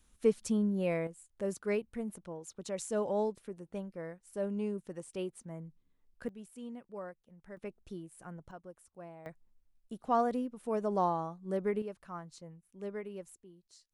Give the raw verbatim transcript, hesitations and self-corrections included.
Fifteen years, those great principles which are so old for the thinker, so new for the statesman, could be seen at work in perfect peace on the public square. Equality before the law, liberty of conscience, liberty of speech,